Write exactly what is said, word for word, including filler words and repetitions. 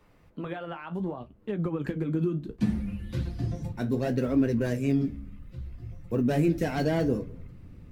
magaalada Caabudwaaq ee gobolka Galgaduud. Cabduqaadir Cumar Ibraahim, warbaahinta Cadaado.